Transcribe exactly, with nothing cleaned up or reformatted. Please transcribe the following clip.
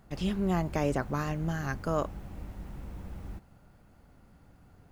แต่ที่ทำงานไกลจากบ้านมากก็